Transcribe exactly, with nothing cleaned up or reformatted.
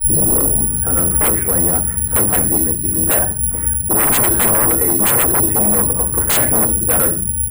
and unfortunately uh, sometimes even, even death. We also have a wonderful team of, of professionals that are